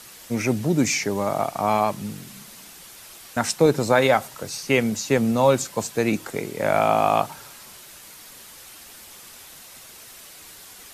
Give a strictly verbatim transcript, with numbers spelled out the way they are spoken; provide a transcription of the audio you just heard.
уже будущего. А на что эта заявка? семь ноль с Коста-Рикой.